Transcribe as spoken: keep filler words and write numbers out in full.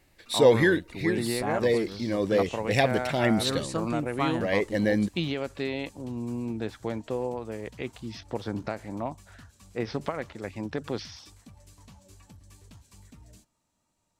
So here, here's they, you know, they, they have the time stone, right? And then y llévate un descuento de X porcentaje, ¿no? Eso para que la gente, pues,